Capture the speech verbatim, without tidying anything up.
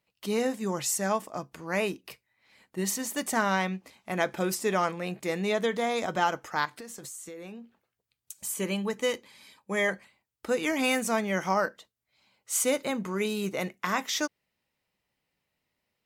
Give yourself a break. This is the time, and I posted on LinkedIn the other day about a practice of sitting, sitting with it, where put your hands on your heart. Sit and breathe and actually